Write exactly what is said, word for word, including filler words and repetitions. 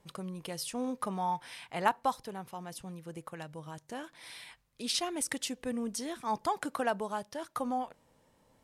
communication, comment elle apporte l'information au niveau des collaborateurs. Hicham, est-ce que tu peux nous dire, en tant que collaborateur, comment